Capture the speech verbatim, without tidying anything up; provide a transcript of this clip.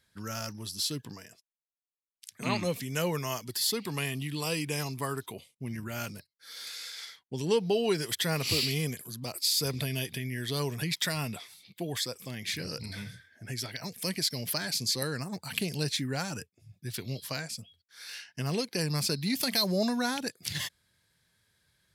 to ride was the Superman. And mm. I don't know if you know or not, but the Superman, you lay down vertical when you're riding it. Well, the little boy that was trying to put me in it was about seventeen, eighteen years old, and he's trying to force that thing shut. Mm-hmm. And he's like, I don't think it's going to fasten, sir, and I don't, I can't let you ride it if it won't fasten. And I looked at him and I said, do you think I want to ride it?